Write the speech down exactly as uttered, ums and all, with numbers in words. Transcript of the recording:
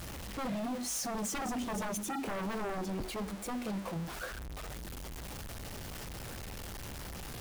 Pareil sont les seuls ecclésiastiques à avoir une intellectualité quelconque.